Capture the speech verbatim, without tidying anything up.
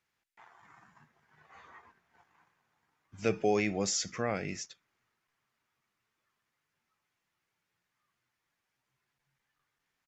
The boy was surprised.